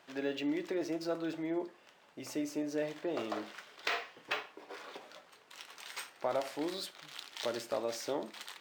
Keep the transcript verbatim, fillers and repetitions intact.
Ele é de mil e trezentos a dois mil e seiscentos R P M. Parafusos para instalação.